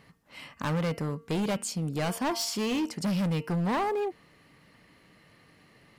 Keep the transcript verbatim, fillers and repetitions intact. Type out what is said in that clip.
아무래도 매일 아침 여섯 시 조장현의 굿모닝